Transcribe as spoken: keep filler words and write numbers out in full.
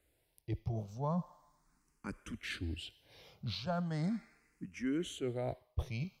et pourvoit à toute chose. Jamais Dieu sera pris